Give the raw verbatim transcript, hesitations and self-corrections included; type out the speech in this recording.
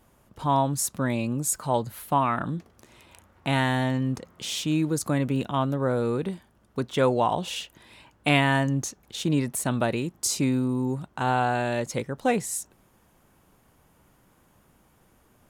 Palm Springs called Farm. And she was going to be on the road with Joe Walsh. And she needed somebody to uh, take her place.